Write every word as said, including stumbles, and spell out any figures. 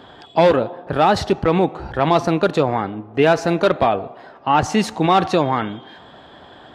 और राष्ट्र प्रमुख रमाशंकर चौहान, दयाशंकर पाल, आशीष कुमार चौहान,